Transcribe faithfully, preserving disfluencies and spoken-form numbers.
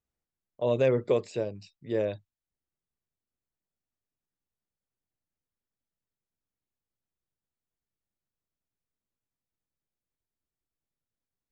Oh, they were a godsend. Yeah.